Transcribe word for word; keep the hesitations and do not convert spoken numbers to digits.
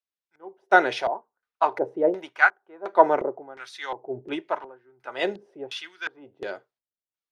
No obstant això, el que s'hi ha indicat queda com a recomanació a complir per l'Ajuntament si així ho desitja.